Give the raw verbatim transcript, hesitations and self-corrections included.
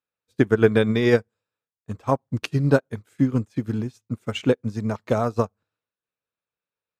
Festival in der Nähe. Enthaupten Kinder, entführen Zivilisten, verschleppen sie nach Gaza.